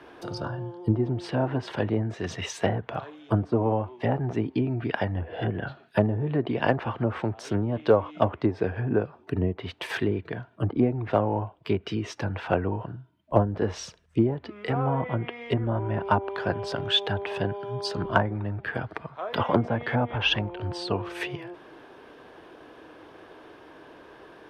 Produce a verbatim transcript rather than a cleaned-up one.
zu sein. In diesem Service verlieren sie sich selber und so werden sie irgendwie eine Hülle. Eine Hülle, die einfach nur funktioniert, doch auch diese Hülle benötigt Pflege und irgendwo geht dies dann verloren. Und es wird immer und immer mehr Abgrenzung stattfinden zum eigenen Körper. Doch unser Körper schenkt uns so viel.